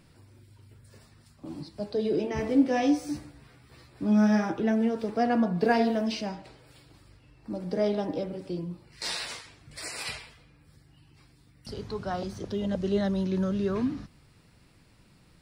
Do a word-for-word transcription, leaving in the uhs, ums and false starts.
Patuyuin natin guys. Mga ilang minuto para mag-dry lang siya. Mag-dry lang everything. So ito guys, ito yung nabili naming linoleum.